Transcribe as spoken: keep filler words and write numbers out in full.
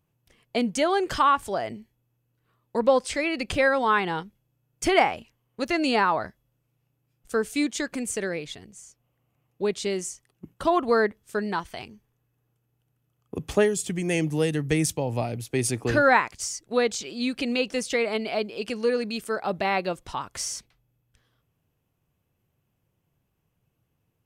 and Dylan Coughlin were both traded to Carolina today, within the hour, for future considerations, which is code word for nothing. Players to be named later, baseball vibes, basically. Correct. Which you can make this trade, and, and it could literally be for a bag of pucks.